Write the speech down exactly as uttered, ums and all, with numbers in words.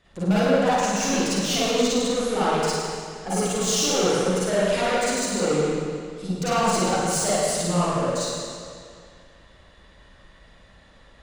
The moment that retreat had changed into a flight, as it was sure of his own character to do, he darted up the steps to Margaret.